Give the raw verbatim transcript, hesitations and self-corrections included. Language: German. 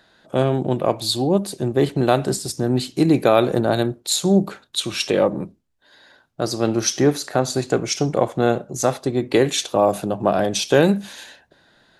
Ähm, und absurd, in welchem Land ist es nämlich illegal, in einem Zug zu sterben? Also wenn du stirbst, kannst du dich da bestimmt auf eine saftige Geldstrafe nochmal einstellen.